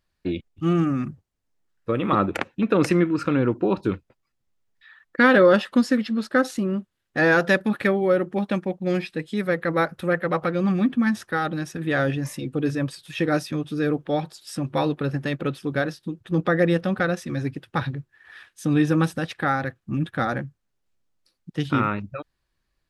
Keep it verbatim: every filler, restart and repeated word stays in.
Hum. Tô animado. Então, você me busca no aeroporto? Cara, eu acho que consigo te buscar sim. É, até porque o aeroporto é um pouco longe daqui, vai acabar, tu vai acabar pagando muito mais caro nessa viagem, assim. Por exemplo, se tu chegasse em outros aeroportos de São Paulo para tentar ir para outros lugares, tu, tu não pagaria tão caro assim, mas aqui tu paga. São Luís é uma cidade cara, muito cara, terrível. Ah, então.